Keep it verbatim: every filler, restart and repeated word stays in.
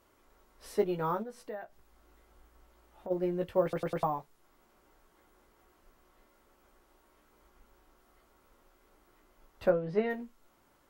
sitting on the step, holding the torso tall. Toes in,